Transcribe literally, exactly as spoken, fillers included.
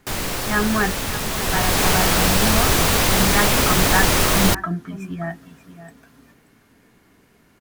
La muerte, para acabar conmigo, tendrá que contar con mi complicidad.